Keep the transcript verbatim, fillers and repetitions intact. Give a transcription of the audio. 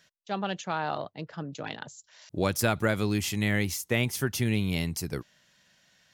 jump on a trial and come join us. What's up, revolutionaries? Thanks for tuning in to the